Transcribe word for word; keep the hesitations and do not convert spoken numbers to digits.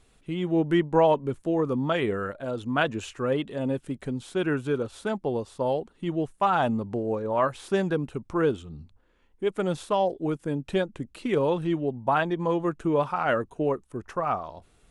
He will be brought before the mayor as magistrate, and if he considers it a simple assault, he will fine the boy or send him to prison. If an assault with intent to kill, he will bind him over to a higher court for trial.